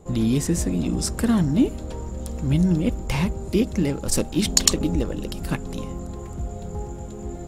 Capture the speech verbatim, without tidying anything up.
D S S එක use කරන්නේ මෙන්න මේ tactic level sir static level එකේ කට්ටිය.